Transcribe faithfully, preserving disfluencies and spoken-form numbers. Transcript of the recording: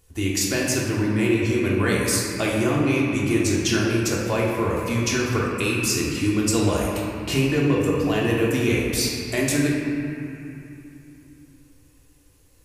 The expense of the remaining human race, a young ape begins a journey to fight for a future for apes and humans alike. Kingdom of the Planet of the Apes. Enter the...